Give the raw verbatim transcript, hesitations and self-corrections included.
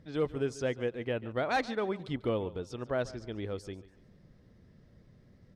to do it for this segment. Again, Nebraska, actually, no, we can keep going a little bit. So Nebraska is going to be hosting